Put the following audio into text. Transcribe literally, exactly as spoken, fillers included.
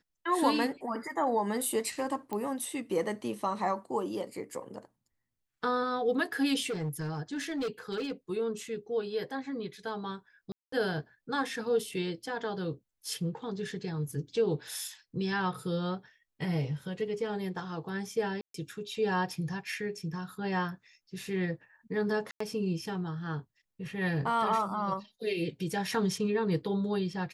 因为我们所以，我知道我们学车，它不用去别的地方，还要过夜这种的。嗯、我们可以选择，就是你可以不用去过夜，但是你知道吗？那时候学驾照的情况就是这样子，就你要和哎和这个教练打好关系啊，一起出去啊，请他吃，请他喝呀，就是让他开心一下嘛哈。就是嗯到时候他嗯嗯。会比较上心，让你多摸一下